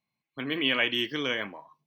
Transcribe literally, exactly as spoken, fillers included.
มันไม่มีอะไรดีขึ้นเลยอะหมอ